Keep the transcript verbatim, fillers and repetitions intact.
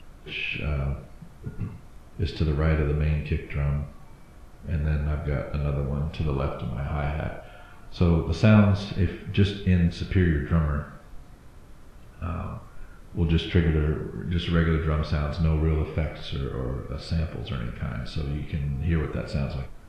which uh, is to the right of the main kick drum, and then I've got another one to the left of my hi-hat. So the sounds, if just in Superior Drummer, uh, will just trigger the, just regular drum sounds, no real effects or, or uh, samples or any kind, so you can hear what that sounds like.